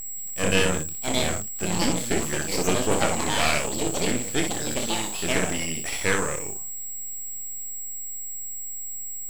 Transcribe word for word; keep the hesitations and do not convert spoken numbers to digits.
and then, and then yeah, the new figure, so those will have new dials. The new figure is going to be Harrow.